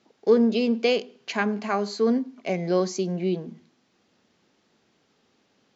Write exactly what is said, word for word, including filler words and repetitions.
Oon Jin Teik Cham Tao Soon and Loh Sin Yun